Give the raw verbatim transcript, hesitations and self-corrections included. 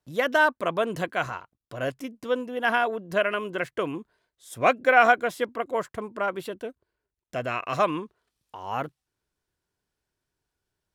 यदा प्रबन्धकः प्रतिद्वन्द्विनः उद्धरणं द्रष्टुं स्वग्राहकस्य प्रकोष्ठं प्राविशत् तदा अहम् आर्तम्।